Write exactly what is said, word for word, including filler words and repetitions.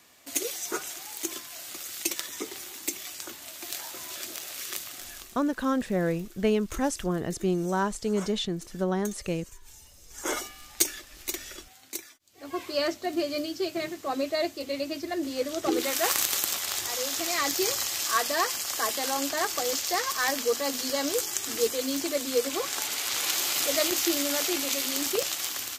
On the contrary, they impressed one as being lasting additions to the landscape. দেখো পেঁয়াজটা ভেজে নিয়েছি, এখানে একটা টমেটো কেটে রেখেছিলাম, দিয়ে দেবো টমেটোটা। আর এখানে আছে আদা, কাঁচা লঙ্কা কয়েকটা আর গোটা জিরা আমি বেটে নিয়েছি, এটা দিয়ে দেবো। এটা আমি শিলনোড়াতেই বেটে নিয়েছি।